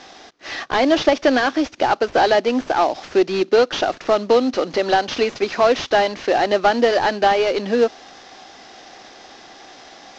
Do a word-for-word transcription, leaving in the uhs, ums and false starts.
Eine schlechte Nachricht gab es allerdings auch für die Bürgschaft von Bund und dem Land Schleswig-Holstein für eine Wandelanleihe in Höhe